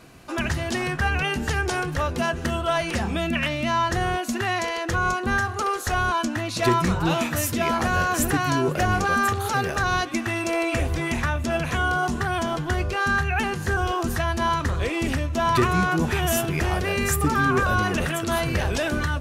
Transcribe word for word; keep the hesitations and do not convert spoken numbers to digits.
معتني بعز من فوق الثريا من عيال سليمان الروسان نشاط الرجال هنا المقدرية في حفل حظ الرجال عز وسلامة. جديد وحصري على استديو